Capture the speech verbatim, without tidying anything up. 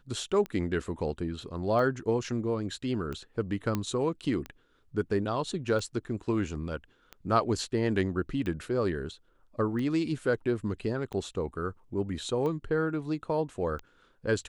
The stoking difficulties on large ocean-going steamers have become so acute that they now suggest the conclusion that, notwithstanding repeated failures, a really effective mechanical stoker will be so imperatively called for as